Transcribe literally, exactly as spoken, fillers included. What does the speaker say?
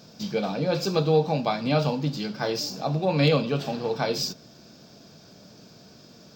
几个啦，因为这么多空白，你要从第几个开始啊？不过没有你就从头开始。